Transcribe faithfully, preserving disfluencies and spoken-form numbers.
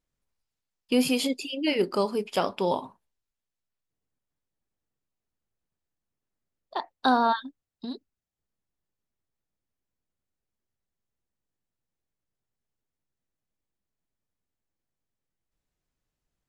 尤其是听粤语歌会比较多。呃，嗯，